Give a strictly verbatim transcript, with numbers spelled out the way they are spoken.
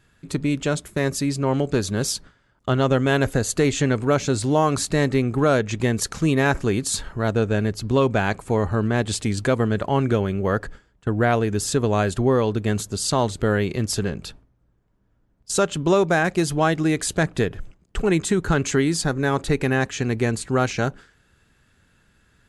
to be just Fancy's normal business, another manifestation of Russia's long-standing grudge against clean athletes rather than its blowback for Her Majesty's government ongoing work to rally the civilized world against the Salisbury incident. Such blowback is widely expected. Twenty-two countries have now taken action against Russia.